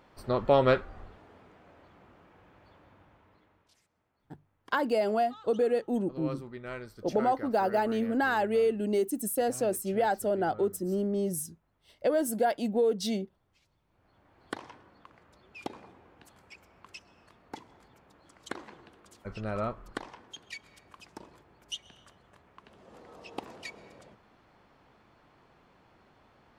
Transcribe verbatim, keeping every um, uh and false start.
Let's not bomb it. Again, obere uru. Otherwise, we'll be known as the choker. Okpomọkụ ga-aga n'ihu na-arị elu n'etiti Celsius iri atọ na otu n'ime izu. Ewezuga igwe ojii. Open that up.